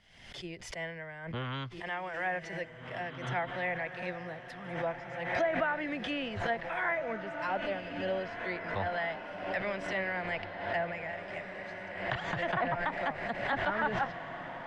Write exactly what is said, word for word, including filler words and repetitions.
cute standing around. Mm-hmm. And I went right up to the uh, guitar player and I gave him like twenty bucks. I was like, play Bobby McGee. He's like, all right. We're just out there in the middle of the street in cool. L A. Everyone's standing around like, oh my God, I can't. It's, it's, it's, I'm just